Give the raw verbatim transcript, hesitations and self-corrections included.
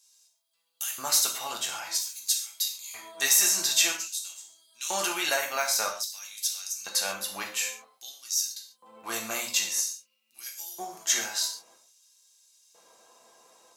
I must apologise for interrupting you. This isn't a children's novel, nor do we label ourselves by utilising the terms witch or wizard. We're mages. We're all just